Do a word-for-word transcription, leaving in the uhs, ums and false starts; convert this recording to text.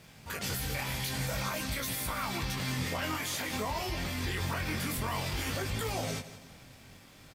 It is that that I just found. When I say go, be ready to throw and go.